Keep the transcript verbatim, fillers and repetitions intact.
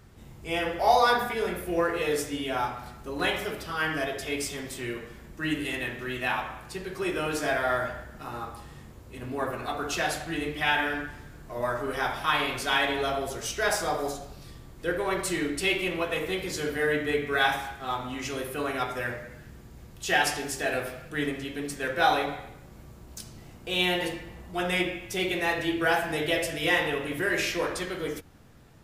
And all I'm feeling for is the, uh, the length of time that it takes him to breathe in and breathe out. Typically those that are uh, in a more of an upper chest breathing pattern or who have high anxiety levels or stress levels, they're going to take in what they think is a very big breath, um, usually filling up their chest instead of breathing deep into their belly. And when they take in that deep breath and they get to the end, it'll be very short, typically